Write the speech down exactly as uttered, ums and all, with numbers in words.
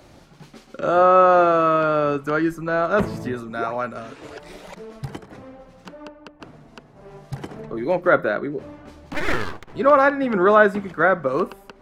Uh, do I use them now? Let's just use them now. Why not? Oh, you won't grab that. We will. You know what? I didn't even realize you could grab both.